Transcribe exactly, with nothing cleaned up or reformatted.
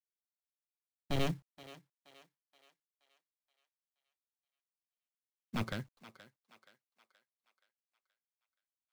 Uhum. Ok, ok.